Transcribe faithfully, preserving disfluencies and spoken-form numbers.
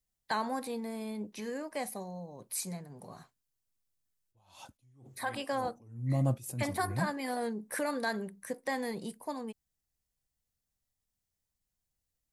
나머지는 뉴욕에서 지내는 거야. 와, 뉴욕 물가가 자기가 얼마나 비싼지 몰라? 괜찮다면, 그럼 난 그때는 이코노미